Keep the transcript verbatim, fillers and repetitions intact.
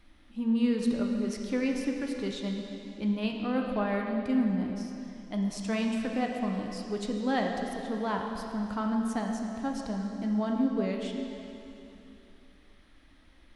He mused over his curious superstition, innate or acquired in doing this, and the strange forgetfulness which had led to such a lapse from common sense and custom in one who wished,